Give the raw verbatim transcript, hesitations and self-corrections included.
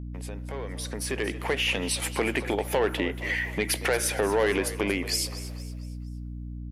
and poems consider questions of political authority and express her royalist beliefs.